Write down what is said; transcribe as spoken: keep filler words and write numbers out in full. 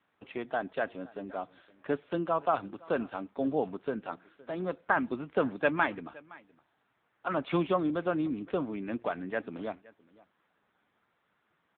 缺蛋，价钱会升高。可是升高到很不正常，供货不正常，但因为蛋不是政府在卖的嘛，啊那穷凶，你不知道你你政府你能管人家怎么样？